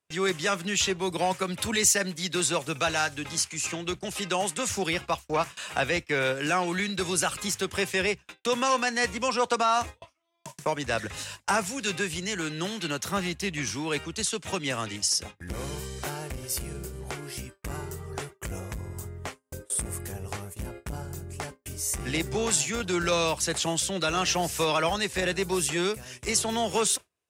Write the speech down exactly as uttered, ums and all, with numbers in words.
Et bienvenue chez Beaugrand, comme tous les samedis, deux heures de balade, de discussion, de confidence, de fou rire parfois, avec euh, l'un ou l'une de vos artistes préférés. Thomas aux manettes, dis bonjour Thomas. Formidable. À vous de deviner le nom de notre invité du jour. Écoutez ce premier indice. L'eau a les yeux rougis par le chlore, sauf qu'elle revient pas de la piscine. Les beaux yeux de l'or, cette chanson d'Alain Chamfort. Alors en effet, elle a des beaux yeux et son nom ressemble